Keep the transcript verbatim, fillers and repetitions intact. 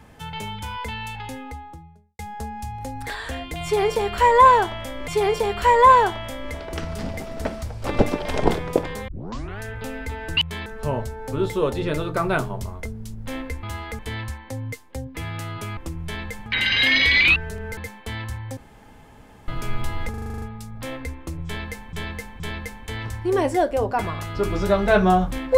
情人节快乐！情人节快乐！哦，不是所有机器人都是钢蛋好吗？你买这个给我干嘛？这不是钢蛋吗？